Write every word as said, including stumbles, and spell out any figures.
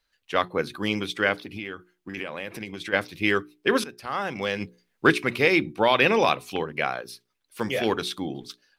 Jaquez Green was drafted here. Riedel Anthony was drafted here. There was a time when Rich McKay brought in a lot of Florida guys from yeah. Florida schools.